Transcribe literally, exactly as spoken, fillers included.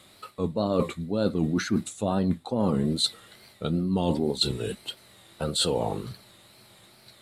about whether we should find coins and models in it, and so on.